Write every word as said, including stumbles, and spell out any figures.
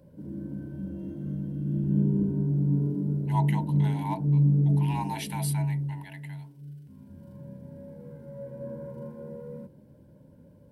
Yok yok. Ee, okulun anlaştığı hastaneye gitmem gerekiyordu.